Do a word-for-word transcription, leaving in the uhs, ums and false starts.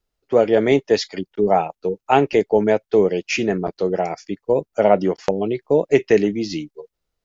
Saltuariamente scritturato anche come attore cinematografico, radiofonico e televisivo.